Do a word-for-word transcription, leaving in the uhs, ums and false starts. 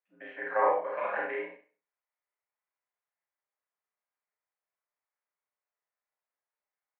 مش بيكرهوك مثلا ليه؟